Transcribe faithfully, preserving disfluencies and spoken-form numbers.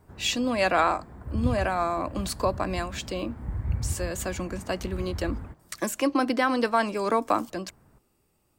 Și nu era, nu era un scop a meu, știi, să, să ajung în Statele Unite. În schimb, mă vedeam undeva în Europa pentru